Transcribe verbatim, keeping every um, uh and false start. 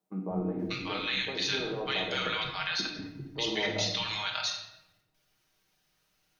allajuhtised olümpiaülevad harjased, mis müügisid tolmu edasi.